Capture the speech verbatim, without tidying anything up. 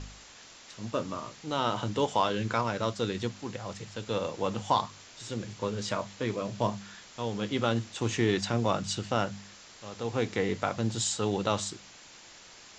成本嘛，那很多华人刚来到这里就不了解这个文化，就是美国的小费文化。然后我们一般出去餐馆吃饭，呃，都会给百分之十五到十